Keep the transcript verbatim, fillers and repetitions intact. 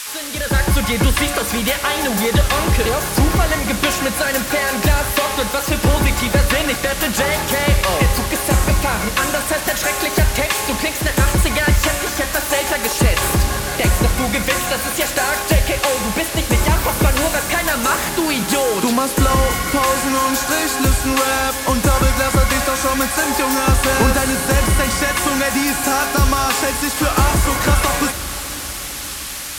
Jeder sagt zu dir, du siehst aus wie der eine weirde Onkel, der auf Zufall im Gebüsch mit seinem Fernglas sorgt. Und was für positiver Sinn, ich werde J K Oh. Der Zug ist abgefahren, anders heißt ein schrecklicher Text. Du klingst nach achtziger, ich hätte dich etwas älter geschätzt. Denkst doch, du gewinnst, das ist ja stark, J K O. Du bist nicht nicht anpassbar, nur was keiner macht, du Idiot. Du machst Blau, Pausen und Strichlisten Rap und Doppelglas hat dich doch schon mit Zimt, Junge. Und deine Selbsteinschätzung, ey, die ist hart am Arsch. Hältst dich für Arsch, so krass, doch bist